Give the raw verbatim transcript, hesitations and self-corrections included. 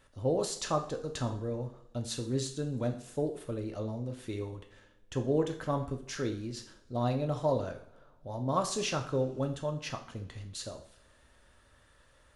The horse tugged at the tumbril, and Sir Risdon went thoughtfully along the field toward a clump of trees lying in a hollow, while Master Shackle went on chuckling to himself.